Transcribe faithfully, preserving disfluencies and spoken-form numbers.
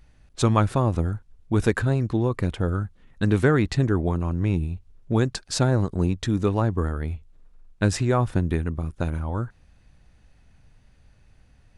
So my father, with a kind look at her and a very tender one on me, went silently to the library, as he often did about that hour.